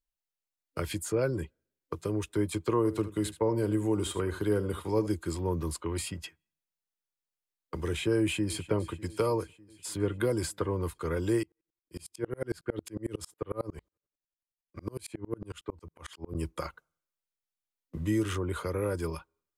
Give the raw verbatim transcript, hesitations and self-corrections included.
Официальной, потому что эти трое только исполняли волю своих реальных владык из лондонского Сити. Обращающиеся там капиталы свергали с тронов королей и стирали с карты мира страны. Но сегодня что-то пошло не так. Биржу лихорадило.